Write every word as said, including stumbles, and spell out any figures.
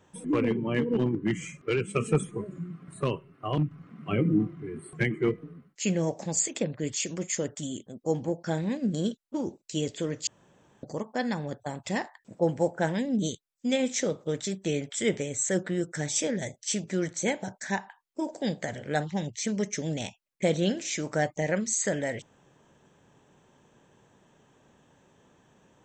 for my own wish. Very successful. So now my own place. Thank you. Chino konsekem gri chimbuchoti gombokang ni u kietsuru goroka na watanta gombokang ni necho toji den zube segyu kashela chigyur zeba ka hukungtar lamhong chimbuchungne pering shuga taram salar